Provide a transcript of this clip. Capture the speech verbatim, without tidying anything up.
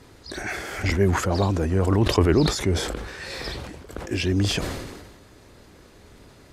Je vais vous faire voir d'ailleurs l'autre vélo parce que j'ai mis